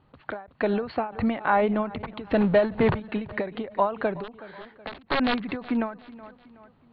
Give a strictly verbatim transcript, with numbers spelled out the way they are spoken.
subscribe कर लो, साथ में आए नोटिफिकेशन बेल पे भी क्लिक करके ऑल कर दो, तो नई वीडियो की नोट